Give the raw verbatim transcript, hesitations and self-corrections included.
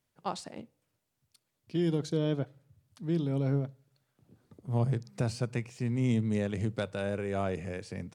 asein. Kiitoksia Eve. Ville, ole hyvä. Voi, tässä tekisi niin mieli hypätä eri aiheisiin.